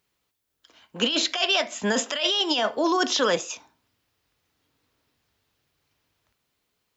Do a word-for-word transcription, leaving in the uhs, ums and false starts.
Гришковец, настроение улучшилось.